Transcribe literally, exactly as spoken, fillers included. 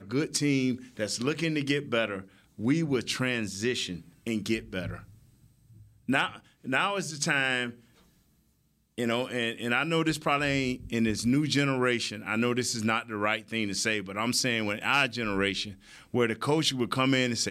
a good team that's looking to get better, we will transition and get better. Now, now is the time, you know, and, and I know this probably ain't in this new generation. I know this is not the right thing to say, but I'm saying when our generation, where the coach would come in and say,